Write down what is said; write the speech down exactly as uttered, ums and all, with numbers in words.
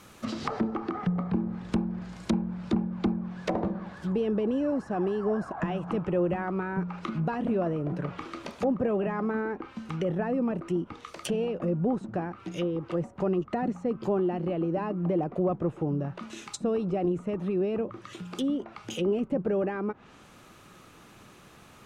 Bienvenidos amigos a este programa Barrio Adentro, un programa de Radio Martí que eh, busca eh, pues conectarse con la realidad de la Cuba profunda. Soy Yanisette Rivero y en este programa